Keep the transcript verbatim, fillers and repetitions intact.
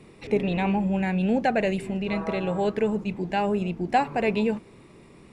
Terminamos una minuta para difundir entre los otros diputados y diputadas para que ellos